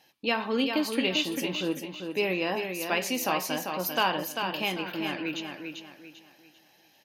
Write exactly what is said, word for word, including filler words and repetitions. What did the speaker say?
Yahualica's traditions include birria, spicy salsa, tostadas, and candy from that region.